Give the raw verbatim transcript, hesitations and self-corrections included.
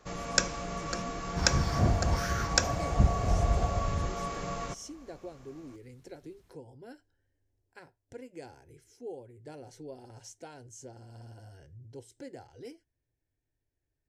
Sin da quando lui era entrato in coma, a pregare fuori dalla sua stanza d'ospedale